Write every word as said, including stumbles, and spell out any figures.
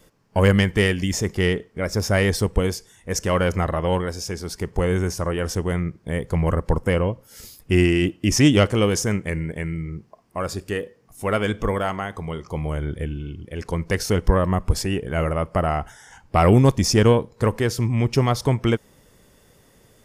Obviamente él dice que gracias a eso, pues, es que ahora es narrador, gracias a eso es que puedes desarrollarse buen, eh, como reportero. Y, y sí, ya que lo ves en, en, en... Ahora sí que fuera del programa, como el, como el, el, el contexto del programa, pues sí, la verdad, para, para un noticiero creo que es mucho más completo.